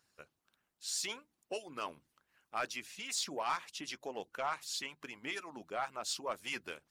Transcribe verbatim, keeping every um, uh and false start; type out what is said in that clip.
Sim ou não? A difícil arte de colocar-se em primeiro lugar na sua vida.